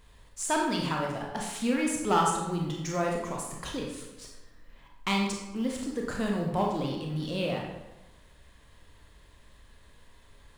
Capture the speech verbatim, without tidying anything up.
Suddenly, however, a furious blast of wind drove across the cliff and lifted the colonel bodily in the air.